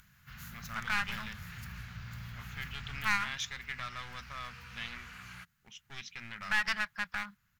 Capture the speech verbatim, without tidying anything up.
मसाले डाले और फिर जो तुमने हाँ। स्मैश करके डाला हुआ था बैंगन उसको इसके अंदर डाल बैगन रखा था